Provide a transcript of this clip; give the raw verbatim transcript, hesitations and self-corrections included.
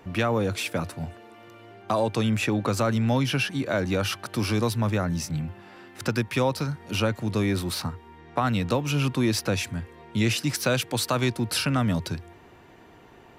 białe jak światło. A oto im się ukazali Mojżesz i Eliasz, którzy rozmawiali z nim. Wtedy Piotr rzekł do Jezusa: Panie, dobrze, że tu jesteśmy. Jeśli chcesz, postawię tu trzy namioty.